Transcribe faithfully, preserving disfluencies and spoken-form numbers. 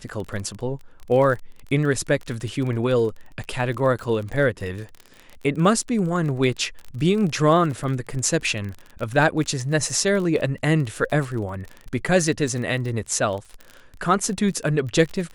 practical principle, or, in respect of the human will, a categorical imperative, it must be one which, being drawn from the conception of that which is necessarily an end for everyone, because it is an end in itself, constitutes an objective